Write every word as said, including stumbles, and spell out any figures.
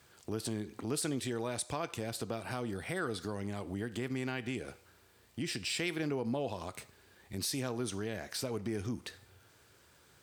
Listening, listening to your last podcast about how your hair is growing out weird gave me an idea. You should shave it into a mohawk and see how Liz reacts. That would be a hoot.